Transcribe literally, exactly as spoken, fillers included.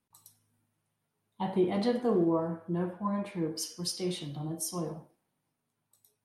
At the edge of the war, no foreign troops were stationed on its soil.